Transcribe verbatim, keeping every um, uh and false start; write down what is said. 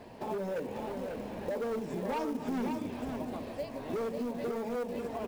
There is one thing you have to go home